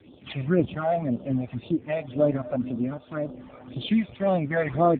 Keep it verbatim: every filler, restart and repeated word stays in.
She's really trying, and, and they can see eggs right up onto the outside. So she's trying very hard